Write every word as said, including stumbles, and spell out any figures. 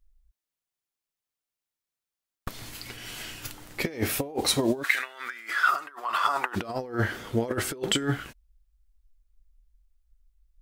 Okay folks, we're working on the under one hundred dollar water filter.